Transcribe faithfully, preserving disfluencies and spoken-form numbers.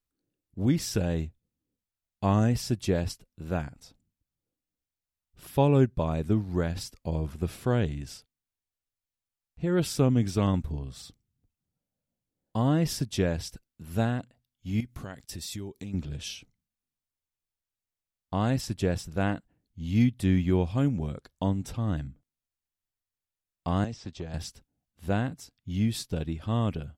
we say, I suggest that, followed by the rest of the phrase. Here are some examples. I suggest that you practice your English. I suggest that you do your homework on time. I suggest that you study harder.